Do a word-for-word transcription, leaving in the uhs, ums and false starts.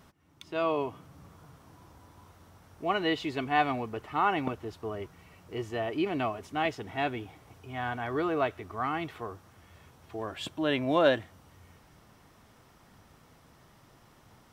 So one of the issues I'm having with batoning with this blade is that even though it's nice and heavy, and I really like to grind for for splitting wood,